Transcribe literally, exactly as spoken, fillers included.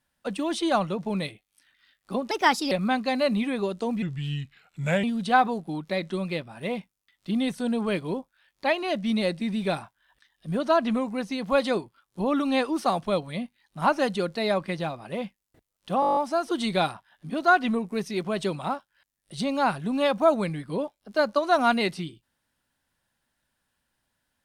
အကျိုးရှိအောင်လုပ်ဖို့နဲ့ဂုဏ်သိက္ခာရှိတဲ့မှန်ကန်တဲ့နည်းတွေကိုအသုံးပြုပြီးနိုင်ယူကြဖို့ကိုတိုက်တွန်းခဲ့ပါတယ်ဒီနေ့ဆွေးနွေးပွဲကိုတိုင်းနယ်ပြည်နယ်အသီးသီးကအမျိုးသားဒီမိုကရေစီအဖွဲ့ချုပ်ဗဟိုလူငယ်ဦးဆောင်အဖွဲ့ဝင်ငါးဆယ်ကျော်တက်ရောက်ခဲ့ကြပါတယ်ဒေါ်အောင်ဆန်းစုကြည်ကအမျိုးသားဒီမိုကရေစီအဖွဲ့ချုပ်မှာအရင်ကလူငယ်အဖွဲ့ဝင်တွေကိုအသက်သုံးဆယ့်ငါးနှစ်အထိ